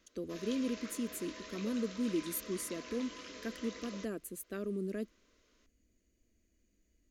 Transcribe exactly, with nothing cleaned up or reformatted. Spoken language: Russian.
что во время репетиций у команды были дискуссии о том, как не поддаться старому нарративу.